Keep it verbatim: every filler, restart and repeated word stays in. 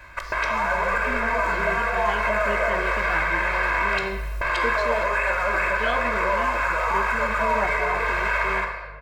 मेरी पढ़ाई कंप्लीट करने के बाद मैं कुछ जॉब में प्लेसमेंट हो जाता है तो